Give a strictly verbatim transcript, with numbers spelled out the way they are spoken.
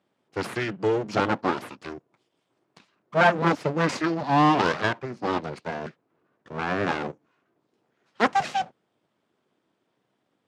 to see boobs on a prostitute. God wants to wish you all a happy Father's Day. Right out. What the fuck?